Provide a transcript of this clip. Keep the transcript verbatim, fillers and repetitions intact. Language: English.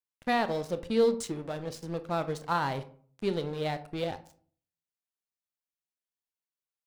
Traddles, appealed to by Missus Micawber's eye, feelingly acquiesced.